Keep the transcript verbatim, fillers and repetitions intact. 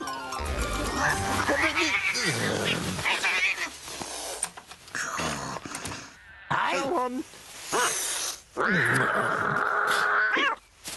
I won.